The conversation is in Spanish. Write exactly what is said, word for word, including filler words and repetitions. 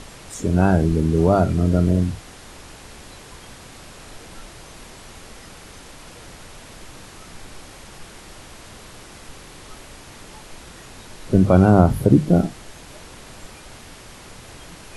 Funcional del lugar, ¿no? También. Empanada frita.